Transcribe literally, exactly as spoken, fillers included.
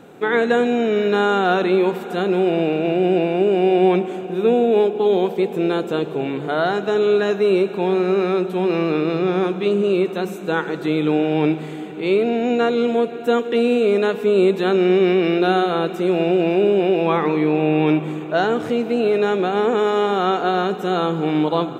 على النار يفتنون ذوقوا فتنتكم هذا الذي كنتم به تستعجلون إن المتقين في جنات وعيون آخذين ما آتاهم رب